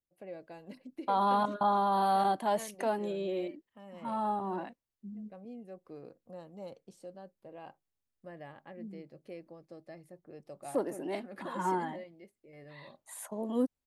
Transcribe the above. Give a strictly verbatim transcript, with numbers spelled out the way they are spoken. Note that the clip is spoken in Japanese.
っぱりわかんないっていう感じな、ああ、確かなんですよね。に。はい。はーい。うん、なんか民族がね、一緒だったら、まだある程度傾向と対策とかそうですね。取れたのかもしれはい。ないんですけれども。そう、